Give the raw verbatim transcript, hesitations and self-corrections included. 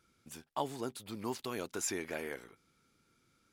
ao volante do novo Toyota C H R.